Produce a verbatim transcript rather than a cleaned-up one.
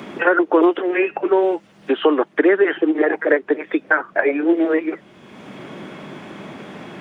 Claro, con otros vehículos, que son los tres de similares características, hay uno de ellos